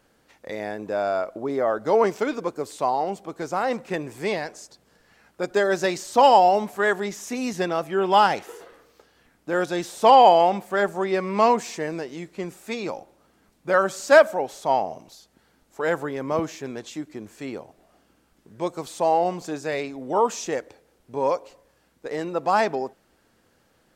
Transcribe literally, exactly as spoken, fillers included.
And uh, we are going through the book of Psalms because I am convinced that there is a psalm for every season of your life. There is a psalm for every emotion that you can feel. There are several psalms for every emotion that you can feel. The book of Psalms is a worship book in the Bible.